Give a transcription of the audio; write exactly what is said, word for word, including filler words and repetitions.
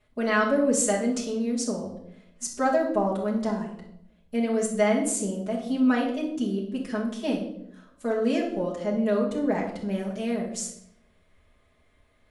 When Albert was seventeen years old, his brother Baldwin died, and it was then seen that he might indeed become king, for Leopold had no direct male heirs.